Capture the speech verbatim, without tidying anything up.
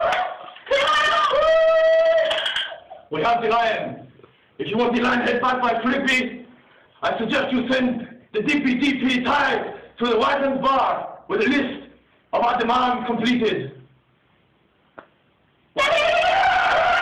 We have the lion. If you want the lion head back by Flippy, I suggest you send the D P D P tag to the Whitelands Bar with a list of our demands completed.